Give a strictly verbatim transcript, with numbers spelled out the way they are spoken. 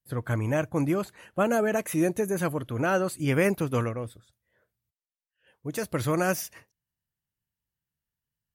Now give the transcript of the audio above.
nuestro caminar con Dios van a haber accidentes desafortunados y eventos dolorosos. Muchas personas